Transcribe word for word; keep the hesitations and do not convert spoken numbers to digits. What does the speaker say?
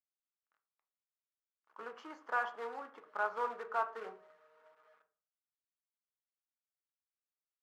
Включи страшный мультик про зомби-коты.